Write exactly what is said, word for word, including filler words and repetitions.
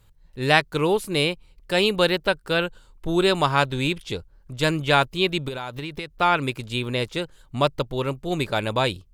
Lacrosse ने केईं ब'रें तक्कर पूरे महाद्वीप च जनजातियें दी बिरादरी ते धार्मिक जीवनै च म्हत्तवपूर्ण भूमिका नभाई।